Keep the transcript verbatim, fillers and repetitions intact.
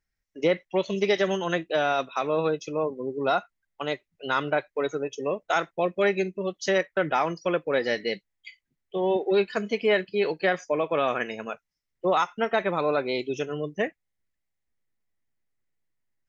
যে প্রথম দিকে যেমন অনেক আহ, ভালো হয়েছিল গরুগুলা, অনেক নাম ডাক করে ফেলেছিল, তারপর পরে কিন্তু হচ্ছে একটা ডাউনফলে পড়ে যায় দেব। তো ওইখান থেকে আর কি ওকে আর ফলো করা হয়নি আমার। তো আপনার কাকে ভালো লাগে এই দুজনের মধ্যে?